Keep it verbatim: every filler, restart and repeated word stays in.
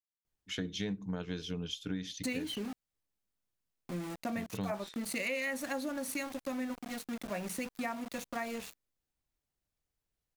cheio de gente, como às vezes zonas turísticas. Sim, sim. Também gostava de conhecer. É, a, a zona centro também não conheço muito bem. E sei que há muitas praias